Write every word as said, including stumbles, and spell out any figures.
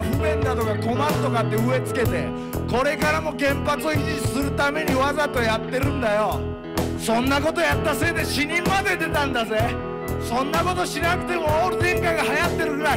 不便だとか困るとかって植え付けて、これからも原発を維持するためにわざとやってるんだよ。そんなことやったせいで死人まで出たんだぜ。そんなことしなくてもオール電化が流行ってるぐらい